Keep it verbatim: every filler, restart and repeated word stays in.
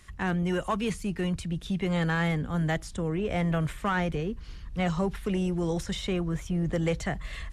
Um, they were obviously going to be keeping an eye on, on that story, and on Friday, uh, hopefully we'll also share with you the letter